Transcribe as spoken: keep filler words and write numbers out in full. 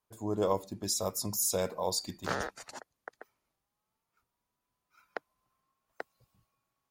wurde auf die Besatzungszeit ausgedehnt.